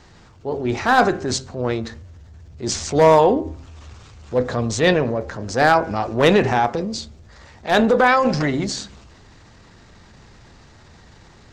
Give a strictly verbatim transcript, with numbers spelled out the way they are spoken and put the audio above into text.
What we have at this point is flow, what comes in and what comes out, not when it happens, and the boundaries,